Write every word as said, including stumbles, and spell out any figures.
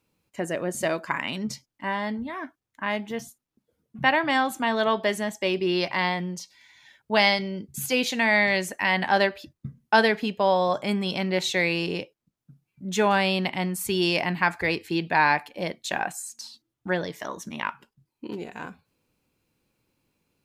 because it was so kind. And yeah, I just Better Mail's my little business baby. And when stationers and other pe- other people in the industry join and see and have great feedback, it just really fills me up. Yeah.